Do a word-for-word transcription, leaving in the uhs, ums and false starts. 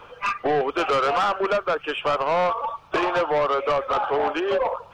عهده داره. معمولا در کشورها بین واردات و تولید